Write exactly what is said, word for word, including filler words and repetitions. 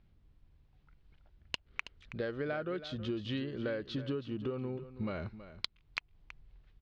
Ɖevi la ɖo tsi dzodzoe le tsidzodzoeɖonu me.